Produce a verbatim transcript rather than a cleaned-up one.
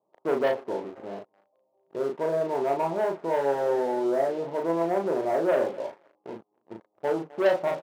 小学校ですね。で、これも生放送をやるほどのもんでもないだろうと。こいつはさ